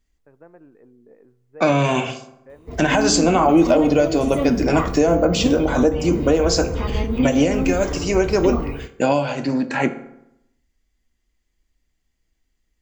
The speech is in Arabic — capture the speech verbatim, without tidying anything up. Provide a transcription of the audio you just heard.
استخدام ال... ال... ازاي اه فاهمني. انا حاسس ان انا عبيط قوي دلوقتي والله بجد، لان انا كنت دايما بمشي قدام المحلات دي وبلاقي مثلا مليان جرابات كتير، ولا كده بقول يا هدوء.